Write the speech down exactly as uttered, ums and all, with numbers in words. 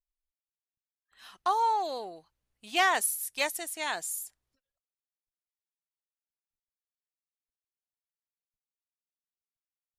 Oh, yes, yes, yes, yes.